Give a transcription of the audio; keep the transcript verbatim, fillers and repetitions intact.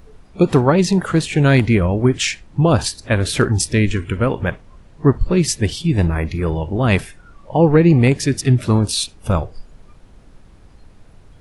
But the rising Christian ideal, which must, at a certain stage of development, replace the heathen ideal of life, already makes its influence felt.